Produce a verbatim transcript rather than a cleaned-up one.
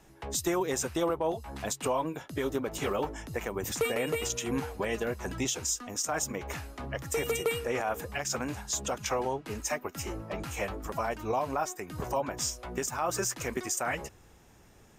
Steel is a durable and strong building material that can withstand extreme weather conditions and seismic activity. They have excellent structural integrity and can provide long-lasting performance. These houses can be designed